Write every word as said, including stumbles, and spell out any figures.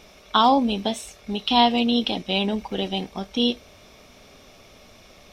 އައު މިބަސް މިކައިވެނީގައި ބޭނުން ކުރެވެން އޮތީ